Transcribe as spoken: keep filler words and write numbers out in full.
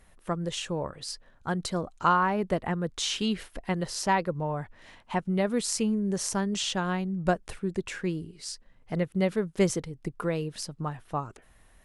from the shores, until I that am a chief and a sagamore have never seen the sun shine but through the trees, and have never visited the graves of my father.